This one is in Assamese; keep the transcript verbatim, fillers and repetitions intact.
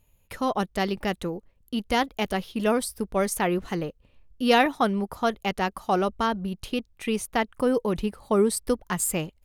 মুখ্য অট্টালিকাটো ইটাত এটা শিলৰ স্তূপৰ চাৰিওফালে, ইয়াৰ সন্মুখত এটা খলপা বীথিত ত্ৰিছটাতকৈও অধিক সৰু স্তূপ আছে।